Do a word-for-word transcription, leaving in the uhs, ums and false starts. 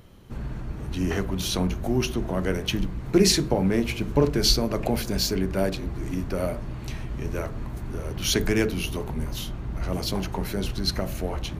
de redução de custo, com a garantia de, principalmente de proteção da confidencialidade e, da, e da, da, dos segredos dos documentos. A relação de confiança precisa ficar forte.